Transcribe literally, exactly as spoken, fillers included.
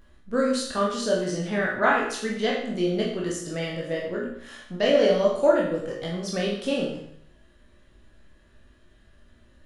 Bruce, conscious of his inherent rights, rejected the iniquitous demand of Edward. Baliol accorded with it, and was made king.